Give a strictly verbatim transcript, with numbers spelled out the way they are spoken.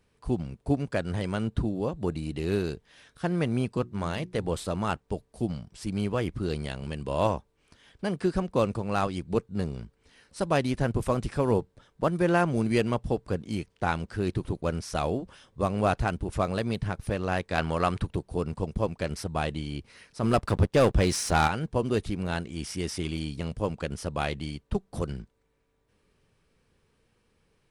คุมคุมกันให้มันทั่วบ่ดีเด้อคันแม่นมีกฎหมายแต่บ่สามารถปกคุมสิมีไว้เพื่อหยังแม่นบ่นั่นคือคำกลอนของลาวอีกบทหนึ่งสบายดีท่านผู้ฟังที่เคารพวันเวลาหมุนเวียนมาพบกันอีกตามเคยทุกๆวันเสาร์หวังว่าท่านผู้ฟังและมิตรฮักแฟนรายการหมอลำทุกๆคนคงพร้อมกันสบายดีสำหรับข้าพเจ้าไพศาลพร้อมด้วยทีมงานเอเชียเสรียังพร้อมกันสบายดีทุกคน